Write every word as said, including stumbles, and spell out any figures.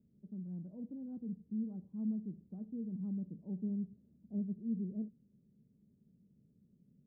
different brand, but open it up and see like how much it stretches and how much it opens, and if it's easy. And